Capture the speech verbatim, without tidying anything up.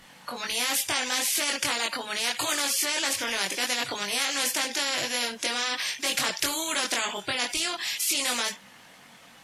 comunidad, estar más cerca de la comunidad, conocer las problemáticas de la comunidad. No es tanto de, de un tema de captura o trabajo operativo, sino más